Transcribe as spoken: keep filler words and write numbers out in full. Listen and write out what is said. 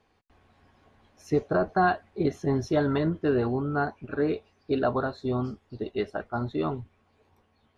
Se trata esencialmente de una re-elaboración de esa canción.